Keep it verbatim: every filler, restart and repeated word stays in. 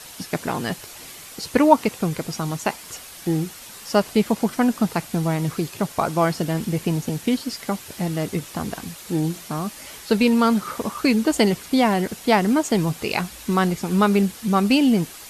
planet. Språket funkar på samma sätt. Mm. Så att vi får fortfarande kontakt med våra energikroppar, vare sig den befinner sig i en fysisk kropp eller utan den. Mm. Ja. Så vill man skydda sig eller fjär, fjärma sig mot det, man, liksom, man, vill, man vill inte